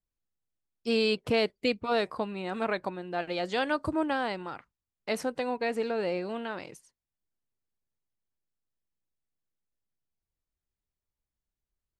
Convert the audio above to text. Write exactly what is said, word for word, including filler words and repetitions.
¿Y qué tipo de comida me recomendarías? Yo no como nada de mar. Eso tengo que decirlo de una vez.